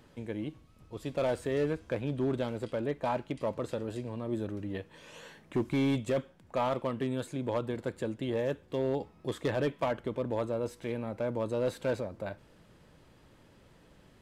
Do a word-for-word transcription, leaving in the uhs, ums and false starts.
करी, उसी तरह से कहीं दूर जाने से पहले कार की प्रॉपर सर्विसिंग होना भी ज़रूरी है, क्योंकि जब कार कॉन्टीन्यूसली बहुत देर तक चलती है तो उसके हर एक पार्ट के ऊपर बहुत ज़्यादा स्ट्रेन आता है, बहुत ज़्यादा स्ट्रेस आता है।